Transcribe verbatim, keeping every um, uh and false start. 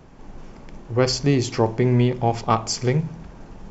Wesley IS dropping Me off Arts LINK